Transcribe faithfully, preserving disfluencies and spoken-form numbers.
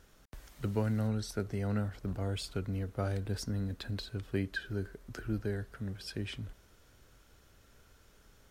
The boy noticed that the owner of the bar stood nearby, listening attentively to, the, to their conversation.